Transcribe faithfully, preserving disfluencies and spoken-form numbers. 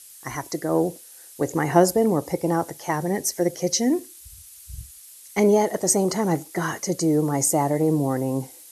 I have to go with my husband. We're picking out the cabinets for the kitchen. And yet at the same time, I've got to do my Saturday morning